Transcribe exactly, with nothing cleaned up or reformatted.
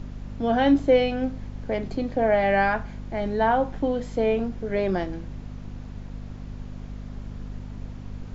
Mohan Singh, Quentin Pereira, and Lau Poo Seng Raymond.